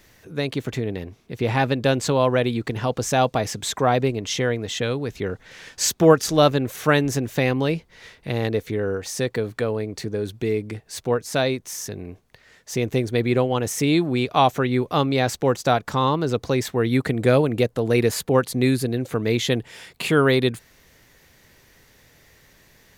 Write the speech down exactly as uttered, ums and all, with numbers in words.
Thank you for tuning in. If you haven't done so already, you can help us out by subscribing and sharing the show with your sports-loving friends and family. And if you're sick of going to those big sports sites and seeing things maybe you don't want to see, we offer you um yeah sports dot com as a place where you can go and get the latest sports news and information curated